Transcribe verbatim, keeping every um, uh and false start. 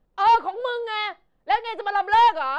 เออของมึงไงแล้วไงจะมาลำเลิกเหรอ